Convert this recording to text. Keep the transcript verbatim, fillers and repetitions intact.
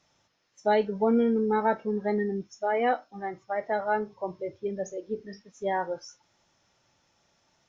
Zwei gewonnene Marathonrennen im Zweier und ein zweiter Rang komplettieren das Ergebnis des Jahres.